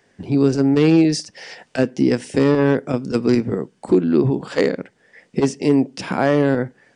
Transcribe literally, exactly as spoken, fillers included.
He was amazed at the affair of the believer. Kulluhu khair. His entire